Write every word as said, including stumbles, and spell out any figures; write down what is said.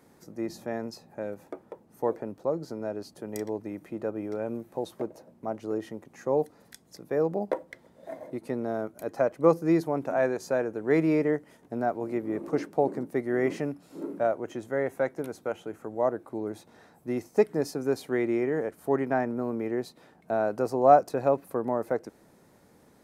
So these fans have four pin plugs, and that is to enable the P W M pulse width modulation control. It's available. You can uh, attach both of these, one to either side of the radiator, and that will give you a push-pull configuration, uh, which is very effective, especially for water coolers. The thickness of this radiator at forty-nine millimeters uh, does a lot to help for more effective